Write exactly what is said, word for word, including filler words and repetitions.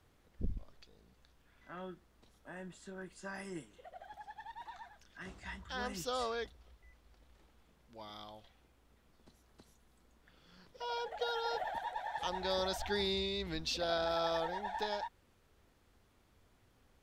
Fucking. Oh, I'm so excited. I can't wait. I'm so excited. Wow. I'm gonna, I'm gonna scream and shout and that.